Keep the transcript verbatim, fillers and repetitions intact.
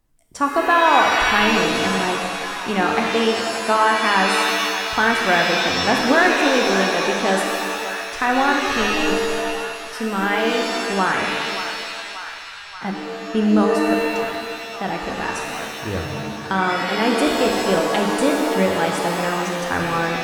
Talk about timing and like, you know, I think God has plans for everything. That's where I truly believe it, because Taiwan came to my life at the most perfect time that I could have asked for. Yeah. Um, and I did get healed. I did realize that when I was in Taiwan,